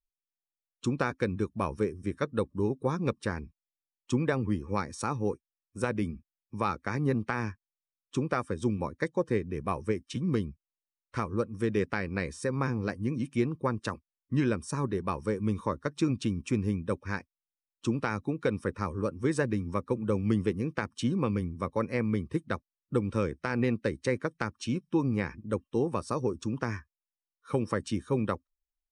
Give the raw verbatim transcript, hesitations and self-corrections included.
Chúng ta cần được bảo vệ vì các độc tố quá ngập tràn. Chúng đang hủy hoại xã hội, gia đình và cá nhân ta. Chúng ta phải dùng mọi cách có thể để bảo vệ chính mình. Thảo luận về đề tài này sẽ mang lại những ý kiến quan trọng như làm sao để bảo vệ mình khỏi các chương trình truyền hình độc hại. Chúng ta cũng cần phải thảo luận với gia đình và cộng đồng mình về những tạp chí mà mình và con em mình thích đọc. Đồng thời ta nên tẩy chay các tạp chí tuông nhả độc tố vào xã hội chúng ta. Không phải chỉ không đọc,